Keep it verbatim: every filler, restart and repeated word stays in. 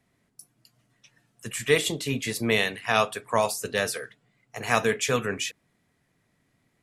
The tradition teaches men how to cross the desert, and how their children should.